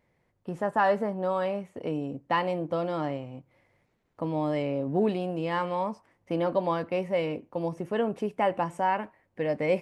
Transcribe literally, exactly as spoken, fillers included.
Quizás a veces no es eh, tan en tono de como de bullying, digamos, sino como que es eh, como si fuera un chiste al pasar, pero te